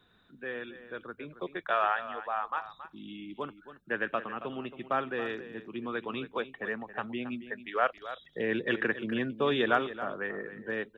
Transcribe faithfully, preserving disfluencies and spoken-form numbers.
del, del recinto, que cada año va a más. Y bueno, desde el Patronato Municipal de, de Turismo de Conil, pues queremos también incentivar el, el crecimiento y el alza de, de,